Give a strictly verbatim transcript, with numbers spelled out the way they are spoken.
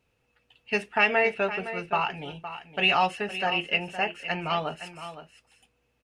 His primary focus was botany, but he also studied insects and molluscs.